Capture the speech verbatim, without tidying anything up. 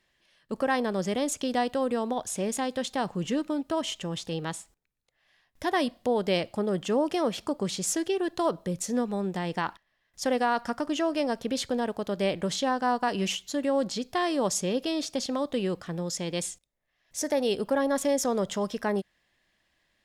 ウクライナのゼレンスキー大統領も制裁としては不十分と主張しています。ただ一方で、この上限を低くしすぎると別の問題が、それが価格上限が厳しくなることでロシア側が輸出量自体を制限してしまうという可能性です。すでにウクライナ戦争の長期化に